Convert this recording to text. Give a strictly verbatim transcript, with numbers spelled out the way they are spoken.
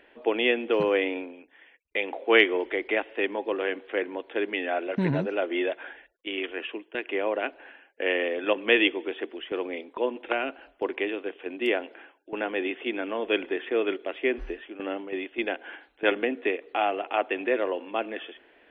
poniendo en, en juego que qué hacemos con los enfermos terminales al uh-huh. final de la vida, y resulta que ahora eh, los médicos que se pusieron en contra porque ellos defendían una medicina no del deseo del paciente, sino una medicina realmente a atender a los más necesitados